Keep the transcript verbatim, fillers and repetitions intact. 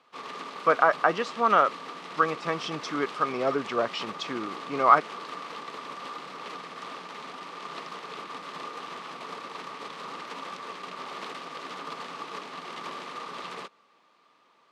But I, I just want to bring attention to it from the other direction too. You know, I...